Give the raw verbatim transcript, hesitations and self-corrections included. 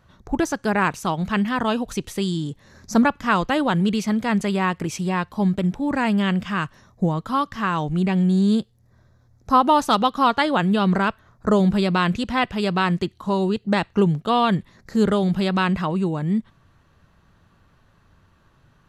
พุทธศักราชสองพันห้าร้อยหกสิบสี่สำหรับข่าวไต้หวันมีดิฉันกาญจยากฤษยาคมเป็นผู้รายงานค่ะหัวข้อข่าวมีดังนี้ผบ.สบค.ไต้หวันยอมรับโรงพยาบาลที่แพทย์พยาบาลติดโควิดแบบกลุ่มก้อนคือโรงพยาบาลเถาหยวน